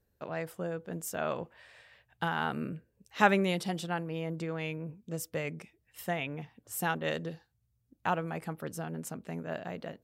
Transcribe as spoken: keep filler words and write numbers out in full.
life loop. And so um, having the attention on me and doing this big thing sounded out of my comfort zone and something that I, de-